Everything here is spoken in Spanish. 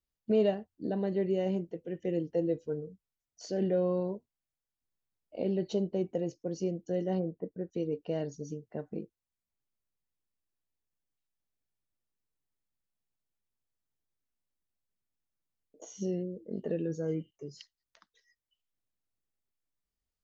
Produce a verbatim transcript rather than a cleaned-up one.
Mira, la mayoría de gente prefiere el teléfono. Solo el ochenta y tres por ciento de la gente prefiere quedarse sin café. Sí, entre los adictos.